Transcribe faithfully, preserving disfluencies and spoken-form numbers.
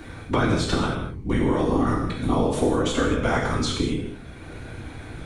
By this time, we were alarmed, and all four started back on ski.